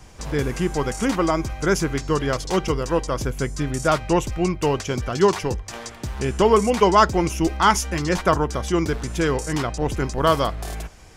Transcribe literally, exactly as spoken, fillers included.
del equipo de Cleveland, trece victorias, ocho derrotas, efectividad dos punto ochenta y ocho. Eh, todo el mundo va con su as en esta rotación de picheo en la postemporada.